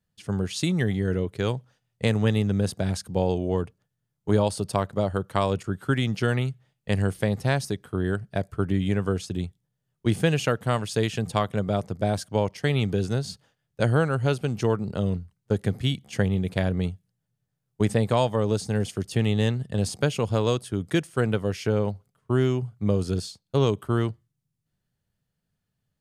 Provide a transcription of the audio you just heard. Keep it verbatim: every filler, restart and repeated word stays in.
from her senior year at Oak Hill and winning the Miss Basketball Award. We also talk about her college recruiting journey and her fantastic career at Purdue University. We finish our conversation talking about the basketball training business that her and her husband Jordan own, the Compete Training Academy. We thank all of our listeners for tuning in, and a special hello to a good friend of our show, Crew Moses. Hello, Crew.